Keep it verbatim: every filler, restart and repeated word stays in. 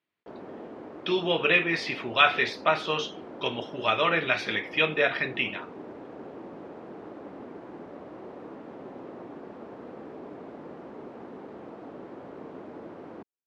Tuvo breves y fugaces pasos como jugador en la selección de Argentina.